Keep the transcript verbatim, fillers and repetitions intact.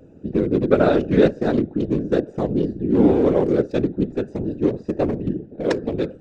vidéo de déballage du S R Liquid Z cent dix Duo. Alors le S R Liquid Z cent dix Duo, c'est un mobile. Euh,